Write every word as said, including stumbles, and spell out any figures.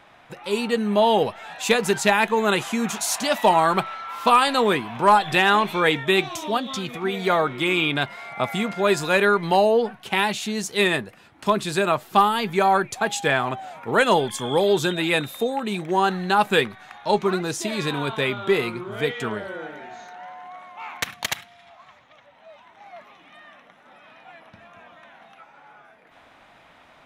Aiden Moe sheds a tackle and a huge stiff arm. Finally brought down for a big twenty-three yard gain. A few plays later, Moe cashes in, punches in a five yard touchdown. Reynolds rolls in the end forty-one nothing, opening the season with a big victory.